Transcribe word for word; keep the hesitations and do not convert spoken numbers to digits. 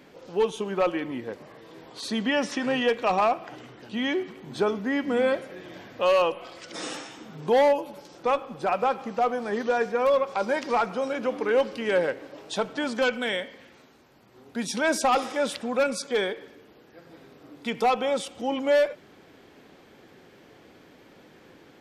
वो सुविधा लेनी है। सीबीएसई ने ये कहा कि जल्दी में आ, दो तक ज्यादा किताबें नहीं लाई जाए, और अनेक राज्यों ने जो प्रयोग किए हैं, छत्तीसगढ़ ने पिछले साल के स्टूडेंट्स के किताबें स्कूल में